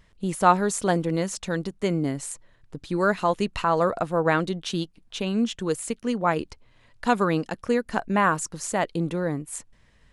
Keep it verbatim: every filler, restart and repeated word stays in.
He saw her slenderness turn to thinness. The pure, healthy pallor of her rounded cheek changed to a sickly white, covering a clear-cut mask of set endurance.